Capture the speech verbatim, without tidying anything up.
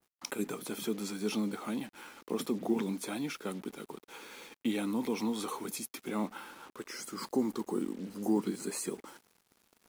когда у тебя всюду задержано дыхание, просто горлом тянешь, как бы так вот, и оно должно захватить, ты прямо почувствуешь, ком такой в горле засел.